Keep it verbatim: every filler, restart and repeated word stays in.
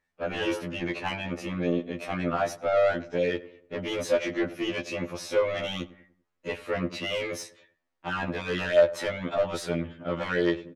But they used to be the Canyon team, the, the Canyon Iceberg. They, they've been such a good feeder team for so many different teams. And uh, yeah, Tim Elverson, a very